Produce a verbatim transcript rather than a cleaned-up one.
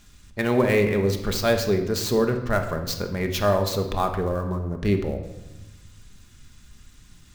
In a way, it was precisely this sort of preference that made Charles so popular among the people.